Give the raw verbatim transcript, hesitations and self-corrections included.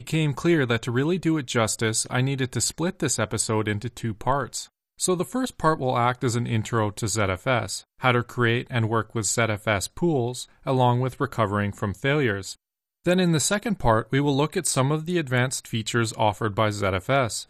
It became clear that to really do it justice, I needed to split this episode into two parts. So the first part will act as an intro to Z F S, how to create and work with Z F S pools, along with recovering from failures. Then in the second part, we will look at some of the advanced features offered by Z F S.